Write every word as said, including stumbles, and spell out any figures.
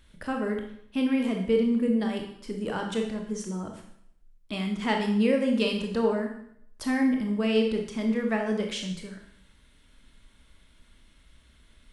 Covered, Henry had bidden good night to the object of his love, and, having nearly gained the door, turned and waved a tender valediction to her.